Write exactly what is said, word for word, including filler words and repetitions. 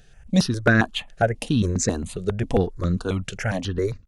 Missus Batch had a keen sense of the deportment owed to tragedy,